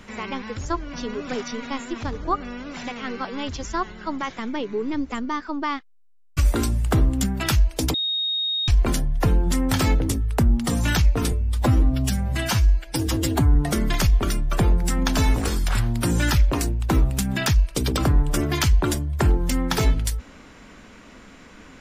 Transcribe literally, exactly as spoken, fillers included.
Giá đang cực sốc, chỉ một bảy chín k ship toàn quốc. Đặt hàng gọi ngay cho shop không ba tám bảy bốn năm tám ba không ba.